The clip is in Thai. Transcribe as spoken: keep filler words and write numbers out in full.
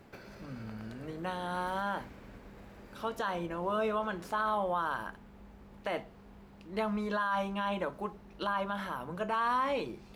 นี่นาเข้าใจนะเว้ยว่ามันเศร้าอ่ะแต่ยังมีไลน์ไงเดี๋ยวกูไลน์มาหามึงก็ได้